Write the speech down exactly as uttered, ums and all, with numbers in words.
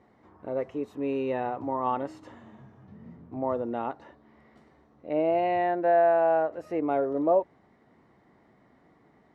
Uh, that keeps me uh, more honest, more than not. And uh, let's see, my remote